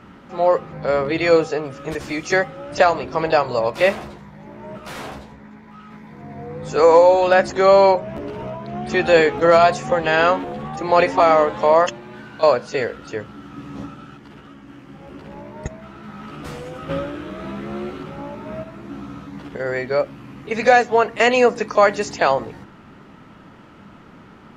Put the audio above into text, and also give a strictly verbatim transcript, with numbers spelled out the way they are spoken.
more uh, videos in in the future, tell me, comment down below, okay? So let's go to the garage for now to modify our car. Oh, it's here, it's here. There we go. If you guys want any of the car, just tell me.